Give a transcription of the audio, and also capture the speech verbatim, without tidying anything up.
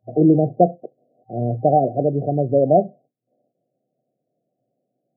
هقول لنفسك اشتغل على الحاجة دي خمس دقايق بس،